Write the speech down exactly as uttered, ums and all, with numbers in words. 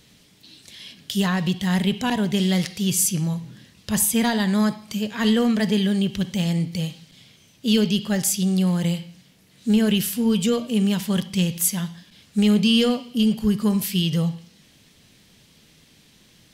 Chi abita al riparo dell'Altissimo passerà la notte all'ombra dell'Onnipotente. Io dico al Signore, mio rifugio e mia fortezza, mio Dio in cui confido.